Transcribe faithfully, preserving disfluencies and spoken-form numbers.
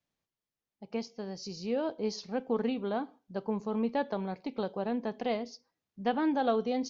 Aquesta decisió és recurrible, de conformitat amb l'article quaranta-tres, davant de l'Audiència